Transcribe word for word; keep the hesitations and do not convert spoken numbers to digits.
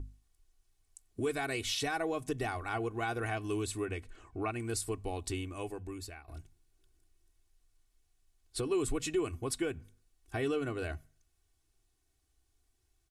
Without a shadow of the doubt, I would rather have Louis Riddick running this football team over Bruce Allen. So, Louis, what you doing? What's good? How you living over there?